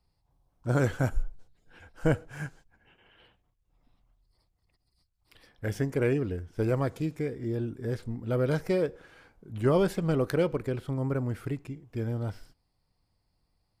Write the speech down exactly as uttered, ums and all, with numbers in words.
Es increíble. Se llama Quique y él es... La verdad es que yo a veces me lo creo porque él es un hombre muy friki. Tiene unas...